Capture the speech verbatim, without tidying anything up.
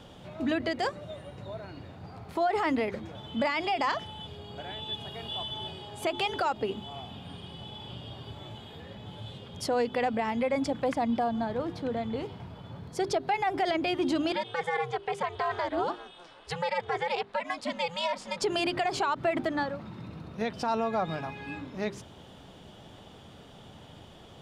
Bluetooth four hundred బ్రాండెడా? Second copy. So ఇక్కడ branded అని చెప్పేసి అంటూ ఉన్నారు చూడండి. సో చెప్పండి అంకల్, అంటే ఇది జుమీరత్ బజార్ అని చెప్పేసి అంటూ ఉన్నారు. జుమీరత్ బజార్ ఎప్పటి నుంచి ఉంది? ఎన్ని ఇయర్స్ నుంచి మీరు ఇక్కడ షాప్ పెడుతున్నారు? ఏక్ సాల్ హోగా మేడం. ఏక్